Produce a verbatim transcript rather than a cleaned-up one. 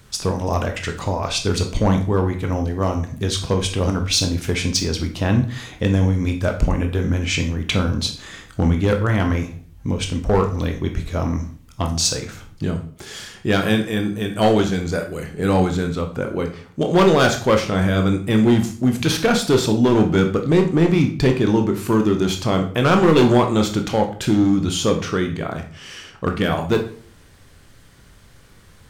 It's throwing a lot of extra cost. There's a point where we can only run as close to one hundred percent efficiency as we can, and then we meet that point of diminishing returns. When we get rammy, most importantly, we become unsafe. Yeah, yeah, and, and, and it always ends that way. It always ends up that way. One, one last question I have, and, and we've we've discussed this a little bit, but may, maybe take it a little bit further this time. And I'm really wanting us to talk to the sub-trade guy or gal that